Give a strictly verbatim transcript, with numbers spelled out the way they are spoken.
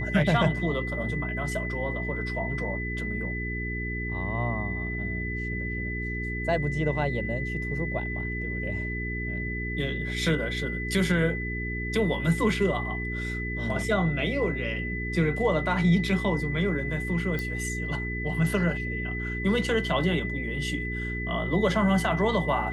在上铺的可能就买张小桌子或者床桌这么用。哦，嗯，是的，是的。再不济的话也能去图书馆嘛，对不对？嗯，也是的，是的，就是就我们宿舍啊，好像没有人，就是过了大一之后就没有人在宿舍学习了。我们宿舍是这样，因为确实条件也不允许。呃，如果上床下桌的话，